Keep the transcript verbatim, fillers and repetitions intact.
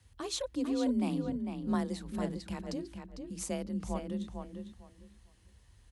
I shall give you a name, my little feathered captive, he said and pondered.